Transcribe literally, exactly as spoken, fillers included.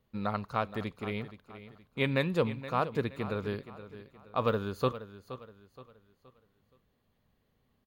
நான் காத்திருக்கிறேன், என் நெஞ்சம் காத்திருக்கின்றது அவரது சொற்